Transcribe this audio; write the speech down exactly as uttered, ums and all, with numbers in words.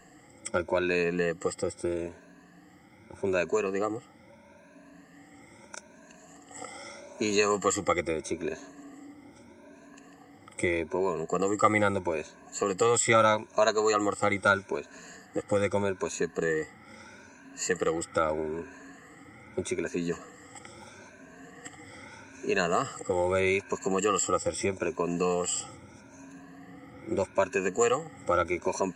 al cual le, le he puesto este, la funda de cuero, digamos. Y llevo pues un paquete de chicles. Que pues bueno, cuando voy caminando pues, sobre todo si ahora, ahora que voy a almorzar y tal, pues después de comer pues siempre, siempre gusta un, un chiclecillo. Y nada, como veis, pues como yo lo suelo hacer siempre, con dos, dos partes de cuero, para que cojan